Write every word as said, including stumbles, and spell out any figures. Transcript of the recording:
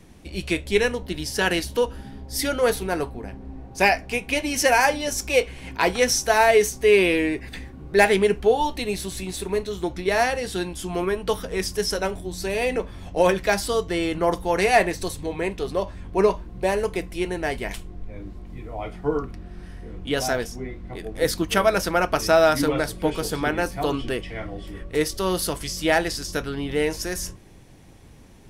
y que quieran utilizar esto, ¿sí o no es una locura? O sea, ¿qué, qué dicen? Ay, es que ahí está este Vladimir Putin y sus instrumentos nucleares, o en su momento este Saddam Hussein, o, o el caso de Norcorea en estos momentos, ¿no? Bueno, vean lo que tienen allá. Y ya sabes, escuchaba la semana pasada, hace unas pocas semanas, donde estos oficiales estadounidenses